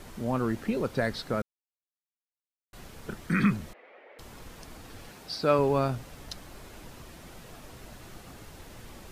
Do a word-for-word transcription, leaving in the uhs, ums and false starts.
want to repeal a tax cut. So, uh,